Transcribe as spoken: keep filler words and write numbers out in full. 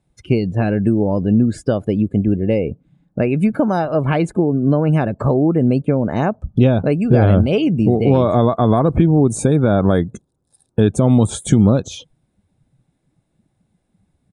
kids how to do all the new stuff that you can do today. Like, if you come out of high school knowing how to code and make your own app, yeah, like, you got yeah. it made these well, days. Well, a, a lot of people would say that, like, it's almost too much.